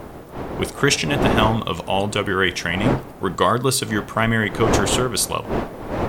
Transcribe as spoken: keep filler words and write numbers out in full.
With Christian at the helm of all W R A training, regardless of your primary coach or service level,